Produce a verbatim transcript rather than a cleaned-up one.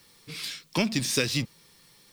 Quand il s'agit